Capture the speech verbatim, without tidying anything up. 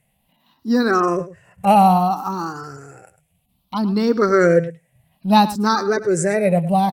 you know, uh, uh, a neighborhood that's not represented of black